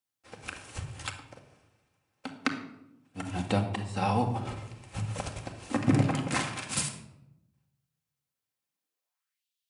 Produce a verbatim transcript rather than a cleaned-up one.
gonna dump this out.